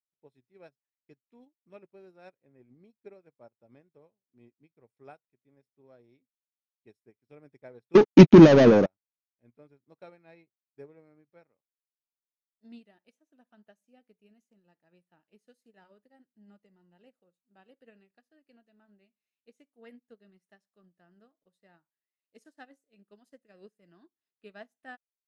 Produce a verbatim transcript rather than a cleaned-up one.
positivas que tú no le puedes dar en el micro departamento, mi, micro flat que tienes tú ahí, que, este, que solamente cabes tú y tu lavadora. Entonces, no caben ahí, devuélveme a mi perro. Mira, esa es la fantasía que tienes en la cabeza. Eso si la otra no te manda lejos, ¿vale? Pero en el caso de que no te mande, ese cuento que me estás contando, o sea, eso sabes en cómo se traduce, ¿no? Que va a estar